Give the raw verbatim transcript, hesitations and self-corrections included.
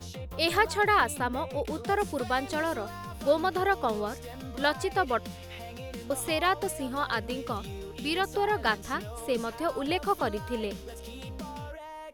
ଏହାଛଡ଼ା ଆସାମ ଓ ଉତ୍ତର ପୂର୍ବାଞ୍ଚଳର ଗୋମଧର କୱଁର, ଲଚିତ ବଟ ଓ ସେରାତ ସିଂହ ଆଦିଙ୍କ ବୀରତ୍ୱର ଗାଥା ସେ ମଧ୍ୟ ଉଲ୍ଲେଖ କରିଥିଲେ ।